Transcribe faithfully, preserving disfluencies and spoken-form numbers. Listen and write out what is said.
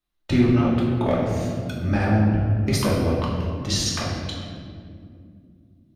Diwrnod gwaith mewn Eisteddfod disgownt.